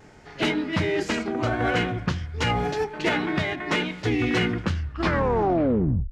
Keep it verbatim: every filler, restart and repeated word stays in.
In this world, no can make me feel cold.